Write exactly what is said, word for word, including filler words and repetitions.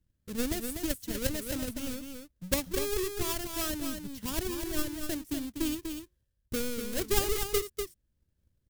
ऋणस्य चयनसमये बहूनि कारकाणि विचारणीयानि सन्ति ते न जानन्ति।